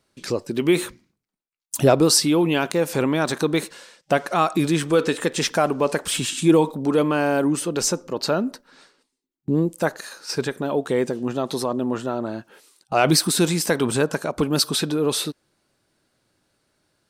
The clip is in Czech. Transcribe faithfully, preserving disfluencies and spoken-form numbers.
příklad. Kdybych já byl C E O nějaké firmy a řekl bych, tak a i když bude teďka těžká doba, tak příští rok budeme růst o deset procent, hm, tak si řekne OK, tak možná to zvládne, možná ne. Ale já bych zkusil říct tak dobře, tak a pojďme zkusit roz...